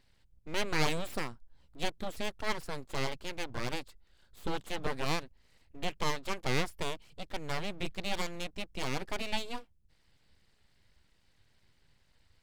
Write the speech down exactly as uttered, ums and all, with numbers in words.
में मायूस आं जे तुस घर संचालकें दे बारे च सोचे बगैर डिटर्जेंट आस्तै इक नमीं बिक्करी रणनीति त्यार करी लेई ऐ।